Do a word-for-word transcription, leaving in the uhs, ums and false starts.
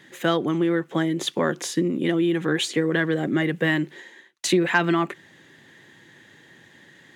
felt when we were playing sports in, you know, university or whatever that might have been, to have an opportunity